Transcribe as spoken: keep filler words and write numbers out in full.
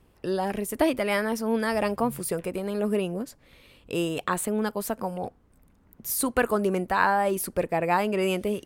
Las recetas italianas son una gran confusión que tienen los gringos. Eh, hacen una cosa como súper condimentada y súper cargada de ingredientes